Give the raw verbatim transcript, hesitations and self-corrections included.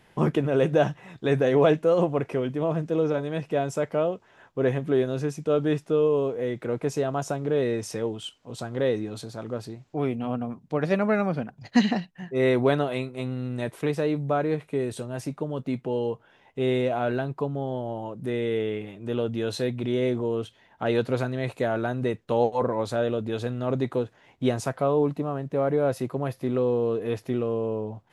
O que no les da, les da igual todo, porque últimamente los animes que han sacado, por ejemplo, yo no sé si tú has visto, eh, creo que se llama Sangre de Zeus o Sangre de Dioses, algo así. Uy, no, no, por ese nombre no me suena. Eh, bueno, en, en Netflix hay varios que son así como tipo, eh, hablan como de, de los dioses griegos, hay otros animes que hablan de Thor, o sea, de los dioses nórdicos, y han sacado últimamente varios así como estilo, estilo